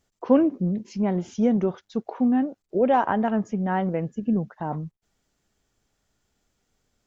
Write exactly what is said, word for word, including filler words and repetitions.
Kunden signalisieren durch Zuckungen oder anderen Signalen, wenn sie genug haben.